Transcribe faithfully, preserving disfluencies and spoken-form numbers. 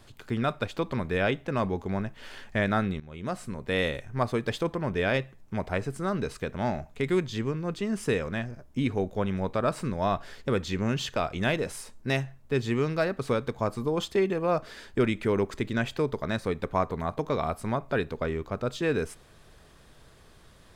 きっかけになった人との出会いってのは僕もね、えー、何人もいますので、まあそういった人との出会いも大切なんですけども、結局自分の人生をね、いい方向にもたらすのは、やっぱ自分しかいないです。ね。で、自分がやっぱそうやって活動していれば、より協力的な人とかね、そういったパートナーとかが集まったりとかいう形でです。